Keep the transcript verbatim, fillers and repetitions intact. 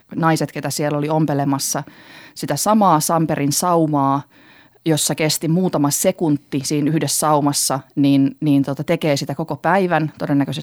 naiset, ketä siellä oli ompelemassa sitä samaa Samperin saumaa, jossa kesti muutama sekunti siinä yhdessä saumassa, niin, niin tota, tekee sitä koko päivän, todennäköisesti